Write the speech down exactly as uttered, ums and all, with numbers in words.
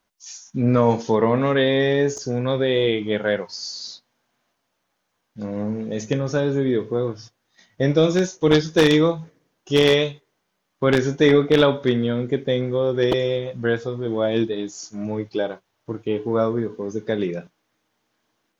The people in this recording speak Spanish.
No, For Honor es uno de guerreros. No, es que no sabes de videojuegos. Entonces, por eso te digo que, por eso te digo que la opinión que tengo de Breath of the Wild es muy clara, porque he jugado videojuegos de calidad.